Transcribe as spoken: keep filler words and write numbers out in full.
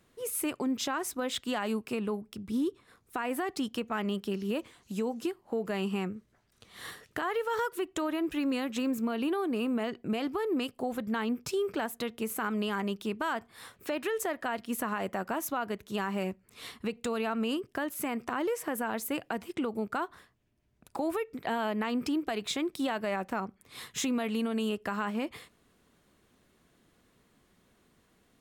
बीस से उनचास वर्ष की आयु के लोग भी फाइजर टीके पाने के लिए योग्य हो गए हैं। कार्यवाहक विक्टोरियन प्रीमियर जेम्स मर्लिनो ने मेल, मेलबर्न में कोविड उन्नीस क्लस्टर के सामने आने के बाद फेडरल सरकार की सहायता का स्वागत किया है। विक्टोरिया में कल सैंतालीस हजार से अधिक लोगों का कोविड उन्नीस परीक्षण किया गया था। श्री मर्लिनो ने यह कहा है